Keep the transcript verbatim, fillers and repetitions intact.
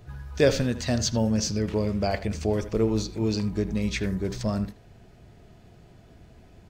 definite tense moments, and they're going back and forth, but it was it was in good nature and good fun.